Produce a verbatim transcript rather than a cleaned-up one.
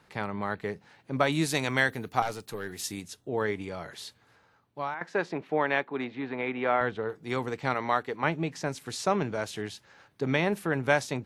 counter market and by using American depository receipts or A D Rs. While accessing foreign equities using A D Rs or the over-the-counter market might make sense for some investors, demand for investing